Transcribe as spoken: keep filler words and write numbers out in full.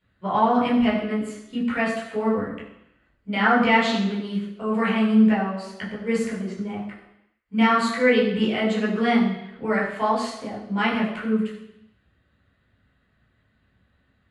Of all impediments, he pressed forward, now dashing beneath overhanging boughs at the risk of his neck, now skirting the edge of a glen where a false step might have proved